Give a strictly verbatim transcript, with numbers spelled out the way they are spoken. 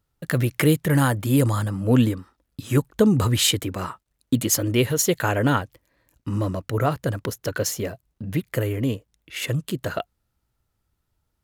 एकविक्रेतृणा दीयमानं मूल्यं युक्तं भविष्यति वा इति सन्देहस्य कारणात् मम पुरातनपुस्तकस्य विक्रयणे शङ्कितः।